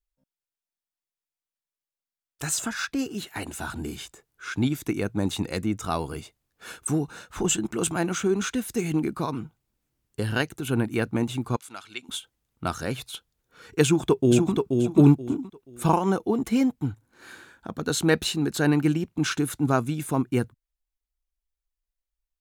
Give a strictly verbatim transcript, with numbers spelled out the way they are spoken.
»Das verstehe ich einfach nicht«, schniefte Erdmännchen Eddy traurig. »Wo, wo sind bloß meine schönen Stifte hingekommen?« Er reckte seinen Erdmännchenkopf nach links, nach rechts. Er suchte oben, suchte oben unten, oben, vorne und hinten. Aber das Mäppchen mit seinen geliebten Stiften war wie vom Erd...